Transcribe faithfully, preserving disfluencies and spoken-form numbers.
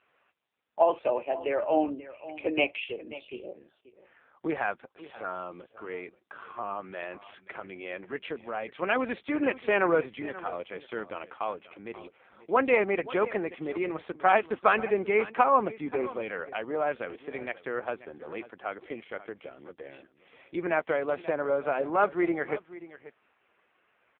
also have their own connections here. We have some great comments coming in. Richard writes, when I was a student at Santa Rosa Junior College, I served on a college committee. One day I made a joke in the committee and was surprised to find it in Gay's column a few days later. I realized I was sitting next to her husband, the late photography instructor, John LeBaron. Even after I left Santa Rosa, I loved reading her history.